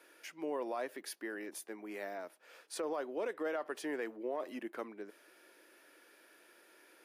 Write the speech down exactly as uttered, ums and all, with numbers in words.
more life experience than we have. So like, what a great opportunity. They want you to come to the